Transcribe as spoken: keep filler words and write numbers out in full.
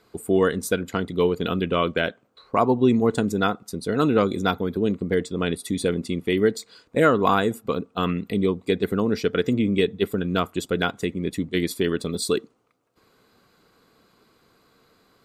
for instead of trying to go with an underdog that probably more times than not, since they're an underdog, is not going to win compared to the minus two seventeen favorites. They are live, but um, and you'll get different ownership, but I think you can get different enough just by not taking the two biggest favorites on the slate.